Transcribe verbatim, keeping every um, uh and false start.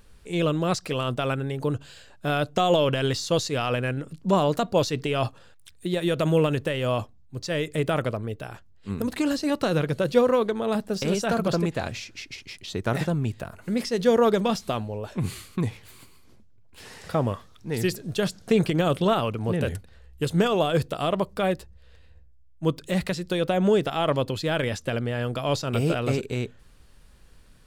Elon Muskilla on tällainen niin kuin, ä, taloudellis-sosiaalinen valtapositio, jota mulla nyt ei ole, mutta se ei, ei tarkoita mitään. Mm. No, mutta kyllähän se jotain tarkoittaa. Joe Rogan, mä oon lähettänyt sille sähköpostia. Ei se tarkoita mitään. Shh, shh, shh. Se ei tarkoita mitään. No, miksei Joe Rogan vastaa mulle? Niin. Come on. Niin. Siis just thinking out loud, mutta niin, niin. Jos me ollaan yhtä arvokkaita, mutta ehkä sitten on jotain muita arvotusjärjestelmiä, jonka osana ei, täällä... Ei, ei.